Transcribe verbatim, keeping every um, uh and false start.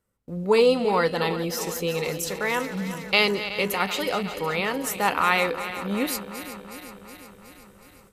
way more than I'm used to seeing in Instagram, and it's actually of brands that I used